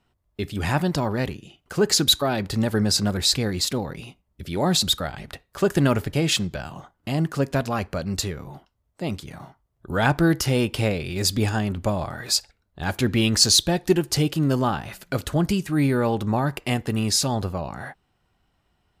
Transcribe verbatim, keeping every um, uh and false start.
If you haven't already, click subscribe to never miss another scary story. If you are subscribed, click the notification bell, and click that like button too. Thank you. Rapper Tay K is behind bars after being suspected of taking the life of twenty-three-year-old Mark Anthony Saldivar.